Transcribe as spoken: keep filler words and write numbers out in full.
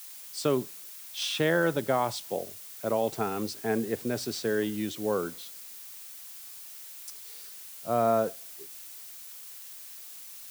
So share the gospel at all times, and if necessary, use words. Uh,